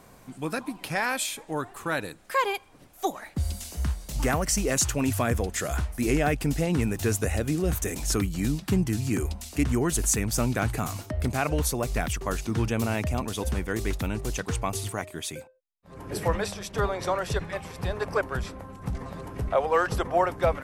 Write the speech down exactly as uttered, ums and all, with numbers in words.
Will that be cash or credit? Credit. Four. Galaxy S twenty-five Ultra, the A I companion that does the heavy lifting so you can do you. Get yours at Samsung dot com. Compatible with select apps. Requires Google Gemini account. Results may vary based on input. Check responses for accuracy. As for Mister Sterling's ownership interest in the Clippers, I will urge the Board of Governors